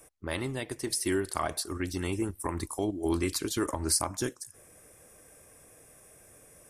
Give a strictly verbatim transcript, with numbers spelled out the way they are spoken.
Many negative stereotypes originating from the Cold War literature on the subject.